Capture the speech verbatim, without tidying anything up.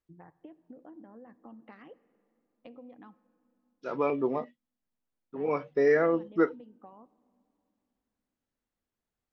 Và tiếp nữa đó là con cái. Em công nhận không? Dạ vâng, đúng ạ. Đúng rồi. Thế việc mình có